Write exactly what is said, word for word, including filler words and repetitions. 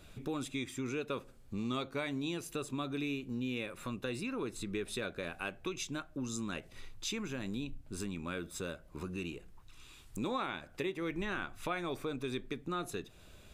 японских сюжетов наконец-то смогли не фантазировать себе всякое, а точно узнать, чем же они занимаются в игре. Ну а третьего дня Final Fantasy пятнадцать